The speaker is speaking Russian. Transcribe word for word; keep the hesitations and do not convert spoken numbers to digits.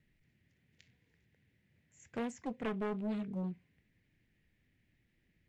сказку про бабу Ягу.